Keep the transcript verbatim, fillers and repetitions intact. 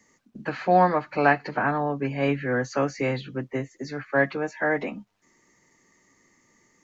The form of collective animal behavior associated with this is referred to as herding.